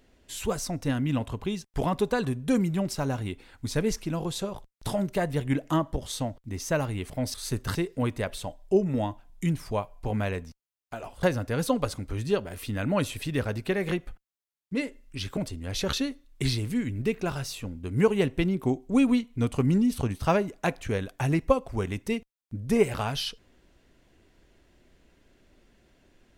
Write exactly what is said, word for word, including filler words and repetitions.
soixante et un mille entreprises pour un total de deux millions de salariés. Vous savez ce qu'il en ressort ? trente-quatre virgule un pour cent des salariés français ont été absents au moins une fois pour maladie. Alors, très intéressant parce qu'on peut se dire, bah, finalement, il suffit d'éradiquer la grippe. Mais j'ai continué à chercher et j'ai vu une déclaration de Muriel Pénicaud, oui oui, notre ministre du Travail actuelle, à l'époque où elle était D R H.